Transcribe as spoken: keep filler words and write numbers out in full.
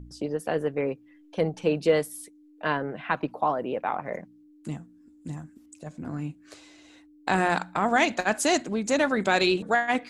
She just has a very contagious, um, happy quality about her. Yeah. Yeah, definitely. Uh, all right. That's it. We did, everybody. Rec,